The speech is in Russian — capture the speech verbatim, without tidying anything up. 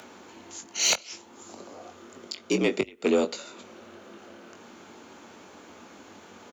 имя переплет.